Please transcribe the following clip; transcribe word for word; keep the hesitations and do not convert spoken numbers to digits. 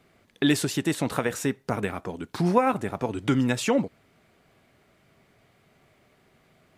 Les sociétés sont traversées par des rapports de pouvoir, des rapports de domination. Bon.